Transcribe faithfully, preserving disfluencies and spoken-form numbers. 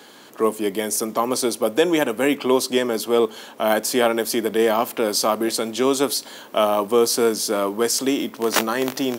trophy against Saint Thomas's. But then we had a very close game as well uh, at C R N F C the day after, Sabir Saint Joseph's uh, versus uh, Wesley. It was nineteen